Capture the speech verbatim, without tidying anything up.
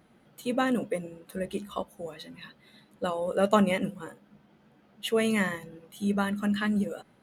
ที่บ้านหนูเป็นธุรกิจครอบครัว ใช่ไหมคะ แล้ว แล้วตอนเนี้ยหนูอะ ช่วยงานที่บ้านค่อนข้างเยอะ